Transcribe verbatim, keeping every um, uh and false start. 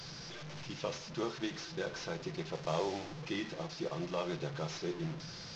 Die fast durchwegs werkseitige Verbauung geht auf die Anlage der Gasse in.